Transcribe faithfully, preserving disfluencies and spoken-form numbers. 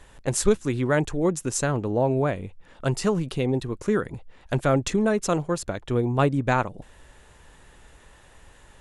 and swiftly he ran towards the sound a long way, until he came into a clearing, and found two knights on horseback doing mighty battle.